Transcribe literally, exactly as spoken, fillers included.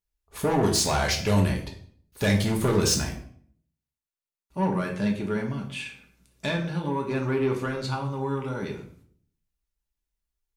forward slash donate. Thank you for listening. All right, thank you very much. And hello again, radio friends. How in the world are you?